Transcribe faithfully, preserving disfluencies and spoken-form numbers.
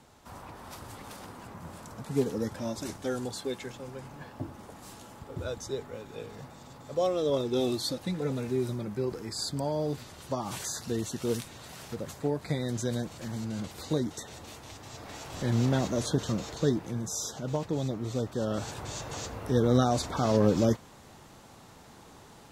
I forget what they call it. It's like a thermal switch or something. But that's it right there. I bought another one of those, so I think what I'm going to do is I'm going to build a small box, basically, with like four cans in it and then a plate. And mount that switch on a plate. And it's, I bought the one that was like, uh, it allows power. It like